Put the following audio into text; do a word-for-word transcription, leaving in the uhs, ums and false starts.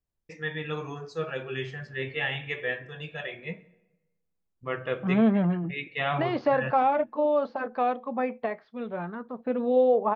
इसमें भी लोग रूल्स और रेगुलेशंस लेके आएंगे, बैन तो नहीं करेंगे, बट अब हम्म देखते हम्म हैं हम्म। कि क्या नहीं, होता है। सरकार को सरकार को भाई टैक्स मिल रहा है ना, तो फिर वो